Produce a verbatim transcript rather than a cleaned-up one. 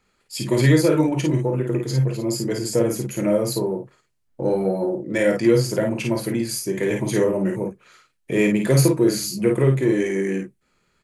Si consigues algo mucho mejor, yo creo que esas personas en vez de estar decepcionadas o, o negativas estarán mucho más felices de que hayas conseguido algo mejor. Eh, en mi caso, pues yo creo que